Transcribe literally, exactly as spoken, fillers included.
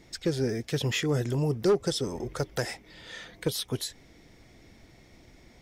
كتمشي واحد المده وكطيح كتسكت.